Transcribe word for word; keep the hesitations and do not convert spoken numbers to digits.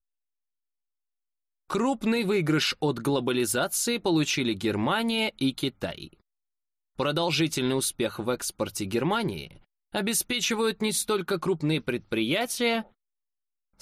Крупный выигрыш от глобализации получили Германия и Китай. Продолжительный успех в экспорте Германии обеспечивают не столько крупные предприятия,